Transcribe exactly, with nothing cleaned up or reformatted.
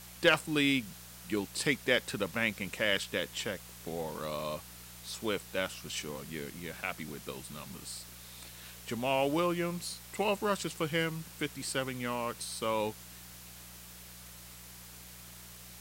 definitely you'll take that to the bank and cash that check for uh, Swift. That's for sure. You're you're happy with those numbers. Jamal Williams, twelve rushes for him, fifty-seven yards. So